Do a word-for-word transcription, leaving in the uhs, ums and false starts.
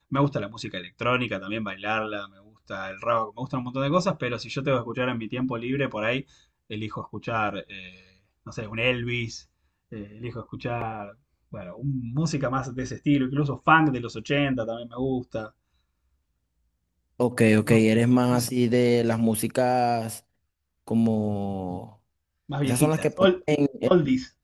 Me gusta la música electrónica, también bailarla, me gusta el rock, me gustan un montón de cosas, pero si yo tengo que escuchar en mi tiempo libre, por ahí elijo escuchar, eh, no sé, un Elvis, eh, elijo escuchar, bueno, un- música más de ese estilo, incluso funk de los ochenta también me gusta. Ok, ok, No, eres más no sé, así de las músicas como... más Esas son las que viejitas, ponen... Old, oldies.